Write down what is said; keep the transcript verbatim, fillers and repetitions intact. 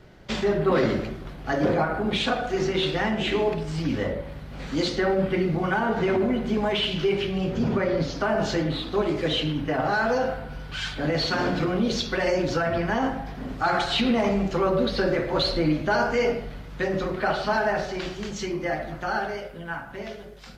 Pe doi, adică acum șaptezeci de ani și opt zile. Este un tribunal de ultimă și definitivă instanță istorică și literară care s-a întrunit spre a examina acțiunea introdusă de posteritate pentru casarea sentinței de achitare în apel